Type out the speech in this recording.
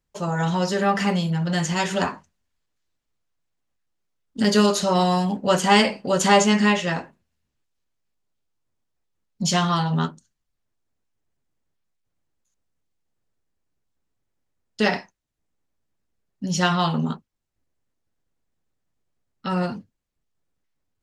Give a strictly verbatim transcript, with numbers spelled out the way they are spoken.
然后最终看你能不能猜出来。那就从我猜我猜先开始，你想好了吗？对，你想好了吗？嗯，